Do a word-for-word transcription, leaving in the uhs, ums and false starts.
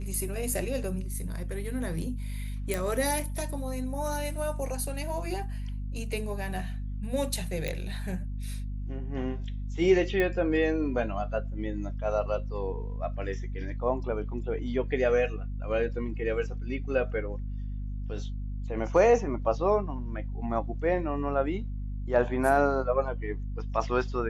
diecinueve y salió el dos mil diecinueve, pero yo no la vi. Y ahora está como de moda de nuevo por razones obvias y tengo ganas muchas de verla. Uh-huh. Sí, de hecho yo también, bueno, acá también a cada rato aparece que en el Cónclave, el Cónclave, y yo quería verla, la verdad yo también quería ver esa película, pero pues se me fue, se me pasó, no me, me ocupé, no, no la vi, y al final, bueno, que pues pasó esto de